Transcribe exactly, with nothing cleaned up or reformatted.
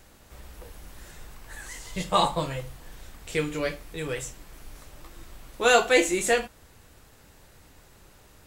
Oh man, Killjoy. Anyways, well, basically, so